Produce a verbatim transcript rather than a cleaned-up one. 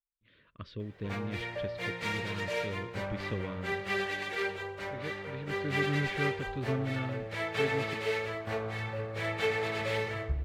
a jsou téměř přes kopírák opisovány. Takže když bych to zjednodušil, tak to znamená,